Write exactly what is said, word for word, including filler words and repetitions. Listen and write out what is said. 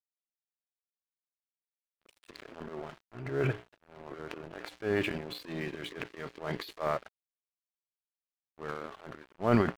Number one hundred, and we'll go to the next page, and you'll see there's going to be a blank spot where one hundred one would